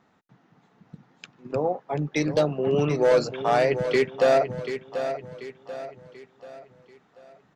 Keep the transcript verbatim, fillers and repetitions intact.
No, until the moon was high did the